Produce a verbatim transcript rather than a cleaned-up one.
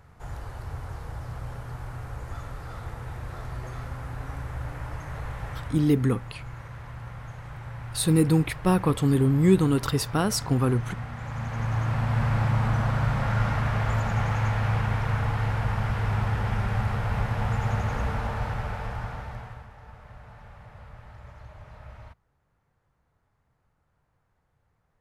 Il les bloque. Ce n'est donc pas quand on est le mieux dans notre espace qu'on va le plus...